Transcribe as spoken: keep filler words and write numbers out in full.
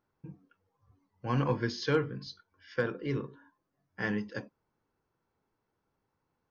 One of his servants fell ill, and it appeared